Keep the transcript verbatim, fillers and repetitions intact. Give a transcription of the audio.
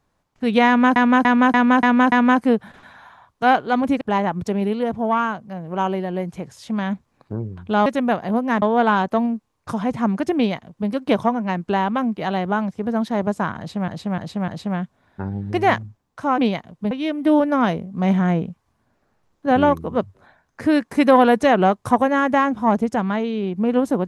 คือยากมากยากมากยากมากยากมากยากมากยากมากคือแล้วแล้วบางทีกับไลน์แบบมันจะมีเรื่อยๆเพราะว่าอย่างเวลาเราเรียนเรียนเท็กซ์ใช่ไหมอืมเราก็จะแบบไอ้พวกงานเพราะเวลาต้องเขาให้ทำก็จะมีอ่ะมันก็เกี่ยวข้องกับงานแปลบ้างอะไรบ้างที่ไม่ต้องใช้ภาษาใช่ไหมใช่ไหมใช่ไหมใช่ไหมอ่ก็เนี่าย้อมีอ่ะมันก็ยืมดูหน่อยไม่ให้แล้วอืมเราก็แบบคือคือโดนแล้วเจ็บแล้วเขาก็หน้าด้านพอที่จะไม่ไม่รู้สึกว่า